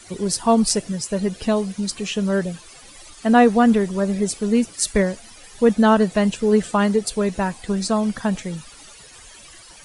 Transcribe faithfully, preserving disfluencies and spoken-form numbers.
It was homesickness that had killed Mister Shimerda, and I wondered whether his released spirit would not eventually find its way back to his own country.